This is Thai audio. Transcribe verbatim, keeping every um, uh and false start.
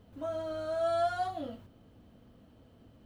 มึง